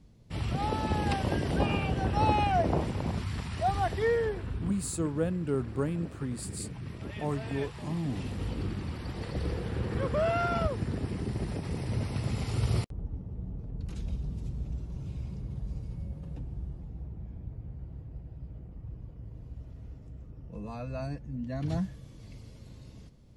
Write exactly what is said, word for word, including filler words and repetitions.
We surrendered brain priests are your own. La la llama.